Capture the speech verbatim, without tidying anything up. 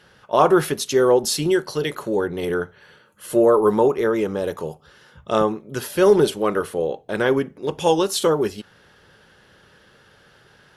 Audra Fitzgerald, Senior Clinic Coordinator for Remote Area Medical. Um, the film is wonderful, and I would, Paul, let's start with you.